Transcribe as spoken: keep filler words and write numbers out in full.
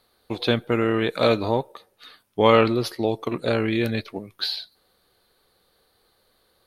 or temporary ad hoc wireless local area networks.